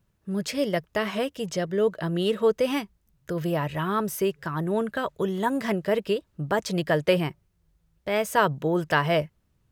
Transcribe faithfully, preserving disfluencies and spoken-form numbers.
मुझे लगता है कि जब लोग अमीर होते हैं तो वे आराम से कानून का उल्लंघन करके बच निकलते हैं। पैसा बोलता है!